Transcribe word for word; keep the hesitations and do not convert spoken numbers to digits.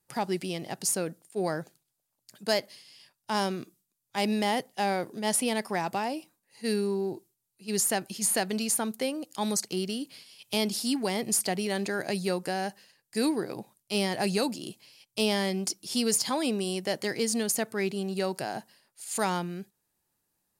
probably be in episode four. But um, I met a Messianic rabbi who he was sev- he's seventy something, almost eighty, and he went and studied under a yoga guru and a yogi. And he was telling me that there is no separating yoga from